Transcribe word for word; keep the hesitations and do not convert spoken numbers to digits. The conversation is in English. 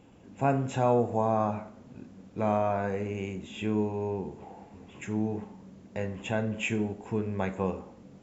Fan Shao Hua Lai Siu Chiu and Chan Chew Koon Michael